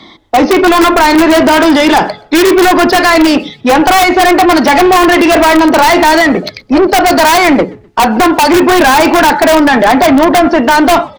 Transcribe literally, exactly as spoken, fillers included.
వైసీపీలో ఉన్నప్పుడు ఆయన మీద దాడులు చేయలే, టీడీపీలోకి వచ్చాక ఆయన్ని ఎంత రాయిస్తారంటే మన జగన్మోహన్ రెడ్డి గారు వాడినంత రాయి కాదండి, ఇంత పెద్ద రాయండి, అద్దం పగిలిపోయి రాయి కూడా అక్కడే ఉందండి. అంటే న్యూటన్ సిద్ధాంతం